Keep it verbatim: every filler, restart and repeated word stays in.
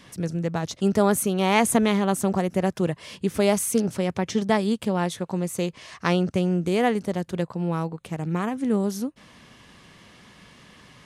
esse mesmo debate. Então, assim, é essa a minha relação com a literatura. E foi assim, foi a partir daí que eu acho que eu comecei a entender a literatura como algo que era maravilhoso.